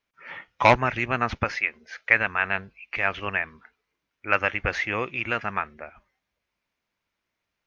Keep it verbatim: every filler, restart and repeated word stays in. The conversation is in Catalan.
Com arriben els pacients, què demanen i què els donem, la derivació i la demanda.